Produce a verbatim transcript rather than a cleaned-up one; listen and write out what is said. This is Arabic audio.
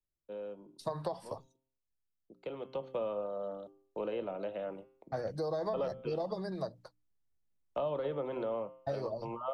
اصلا تحفه. بص، كلمة تحفة قليلة عليها يعني. أيوة، دي قريبه، طلعت. دي قريبه منك. اه قريبة مني اه. ايوه ايوه.